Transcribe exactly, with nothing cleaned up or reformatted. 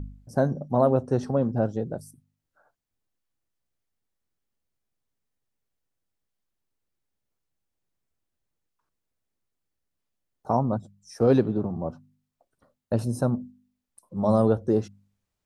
Sen Manavgat'ta yaşamayı mı tercih edersin? Tamam mı? Şöyle bir durum var. Ya şimdi sen Manavgat'ta yaşıyorsun.